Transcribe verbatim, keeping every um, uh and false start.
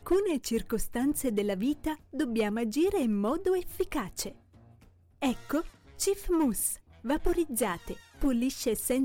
alcune circostanze della vita dobbiamo agire in modo efficace. Ecco Cif Mousse, vaporizzate, pulisce senza